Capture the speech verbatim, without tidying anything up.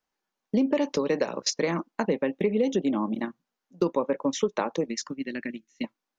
L'imperatore d'Austria aveva il privilegio di nomina, dopo aver consultato i vescovi della Galizia.